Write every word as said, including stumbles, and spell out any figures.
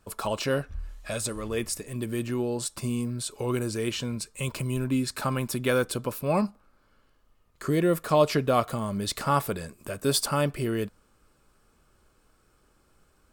of culture as it relates to individuals, teams, organizations, and communities coming together to perform? Creator of Culture dot com is confident that this time period